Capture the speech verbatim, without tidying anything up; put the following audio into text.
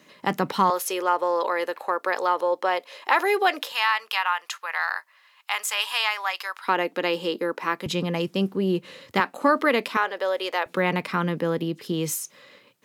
at the policy level or the corporate level, but everyone can get on Twitter and say, hey, I like your product, but I hate your packaging. And I think we, that corporate accountability, that brand accountability piece